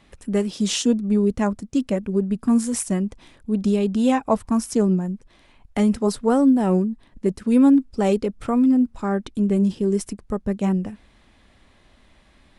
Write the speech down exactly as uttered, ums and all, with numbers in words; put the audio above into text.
that he should be without a ticket would be consistent with the idea of concealment, and it was well known that women played a prominent part in the nihilistic propaganda.